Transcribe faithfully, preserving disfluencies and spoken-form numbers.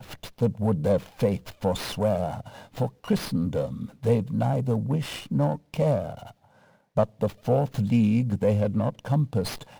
that would their faith forswear. For Christendom they've neither wish nor care. But the fourth league they had not compassed,